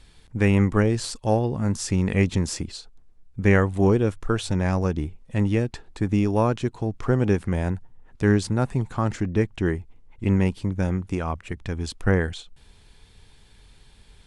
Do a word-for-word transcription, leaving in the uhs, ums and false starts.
They embrace all unseen agencies. They are void of personality, and yet, to the illogical primitive man, there is nothing contradictory in making them the object of his prayers.